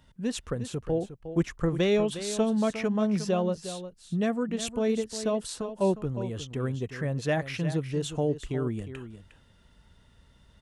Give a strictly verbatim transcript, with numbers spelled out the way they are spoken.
This principle, which prevails so much among zealots, never displayed itself so openly as during the transactions of this whole period.